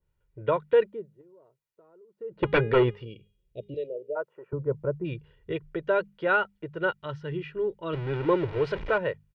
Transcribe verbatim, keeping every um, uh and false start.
Doctor की जिह्वा तालू से चिपक गई थी। अपने नवजात शिशु के प्रति एक पिता क्या इतना असहिष्णु और निर्मम हो सकता है?